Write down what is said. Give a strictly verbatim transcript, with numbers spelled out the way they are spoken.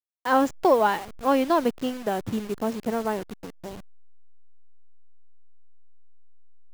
I was told what, oh, you're not making the team because you cannot run your team over.